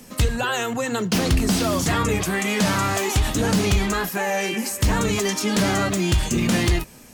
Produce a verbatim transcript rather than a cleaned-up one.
You're lying when I'm drinking, so tell me pretty lies, look me in my face, tell me that you love me, even if